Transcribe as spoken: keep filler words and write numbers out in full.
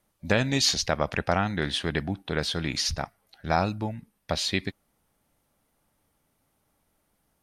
Dennis stava preparando il suo debutto da solista, l'album "Pacific